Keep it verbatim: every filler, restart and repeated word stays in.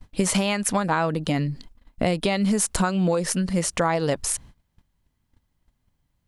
His hands went out again. Again his tongue moistened his dry lips.